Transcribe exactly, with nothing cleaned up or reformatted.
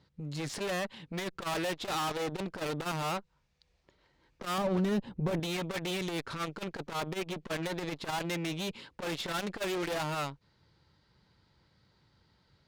जिसलै में कालज च आवेदन करदा हा तां उ'नें बड्डियें-बड्डियें लेखांकन कताबें गी पढ़ने दे बिचार ने मिगी परेशान करी ओड़ेआ हा।